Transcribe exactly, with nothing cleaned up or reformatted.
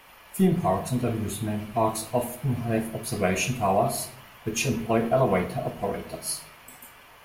Theme parks and amusement parks often have observation towers which employ elevator operators.